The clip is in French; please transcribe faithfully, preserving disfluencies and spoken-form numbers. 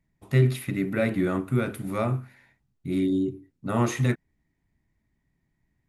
Tel qui fait des blagues un peu à tout va. Et non, je suis d'accord.